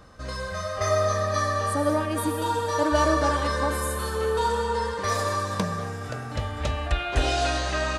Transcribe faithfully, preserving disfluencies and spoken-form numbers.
Satu ruang di sini terbaru bareng X-Box.